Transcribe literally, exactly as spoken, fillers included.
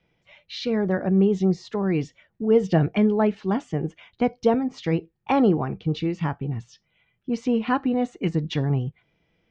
share their amazing stories, wisdom, and life lessons that demonstrate anyone can choose happiness. You see, happiness is a journey.